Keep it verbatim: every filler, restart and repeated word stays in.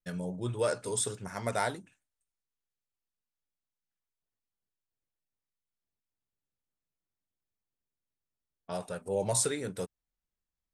موجود وقت أسرة محمد علي؟ اه طيب، هو مصري انت؟